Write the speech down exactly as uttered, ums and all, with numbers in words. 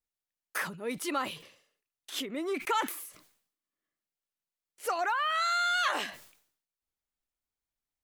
この一枚君に勝つ。ゾロー